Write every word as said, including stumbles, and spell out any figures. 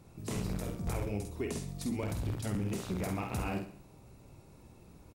I won't quit. Too much determination got my eyes